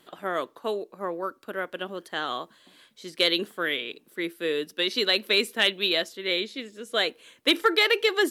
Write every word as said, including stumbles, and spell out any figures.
her co her work put her up in a hotel. She's getting free free foods, but she like FaceTimed me yesterday. She's just like, they forget to give us